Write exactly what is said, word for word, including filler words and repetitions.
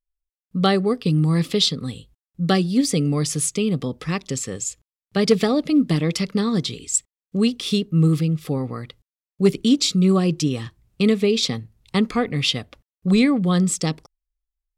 By working more efficiently, by using more sustainable practices, by developing better technologies, we keep moving forward. With each new idea, innovation, and partnership, we're one step